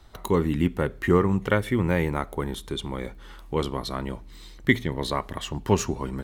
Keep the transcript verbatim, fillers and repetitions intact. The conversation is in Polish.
Kovi lipe piorun trafił, ne enää konistes moje ozvazanio. Piktin vo zaprasun, posłuchajmy